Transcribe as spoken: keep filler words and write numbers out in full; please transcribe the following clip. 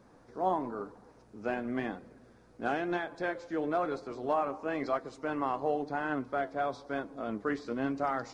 stronger than men. Now in that text you'll notice there's a lot of things. I could spend my whole time, in fact Hal spent and preached an entire